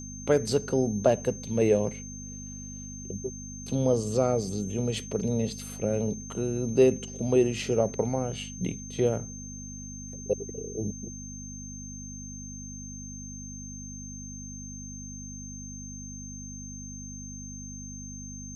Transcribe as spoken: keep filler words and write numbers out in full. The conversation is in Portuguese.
pedes aquele bucket maior, de umas asas e umas perninhas de frango que de comer e chorar por mais, digo-te já.